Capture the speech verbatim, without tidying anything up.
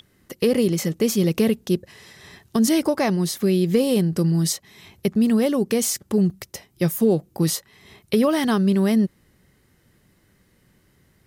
eriliselt esile kerkib, on see kogemus või veendumus, et minu elu keskpunkt ja fookus ei ole enam minu enda